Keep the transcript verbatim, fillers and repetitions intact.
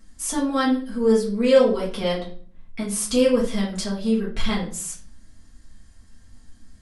someone who is real wicked, and stay with him till he repents.